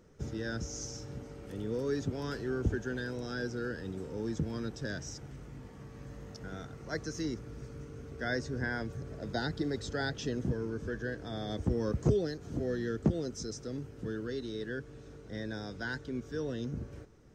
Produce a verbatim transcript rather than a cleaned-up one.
Yes, and you always want your refrigerant analyzer, and you always want to test. Uh, I'd like to see guys who have a vacuum extraction for refrigerant, uh, for coolant, for your coolant system, for your radiator, and uh, vacuum filling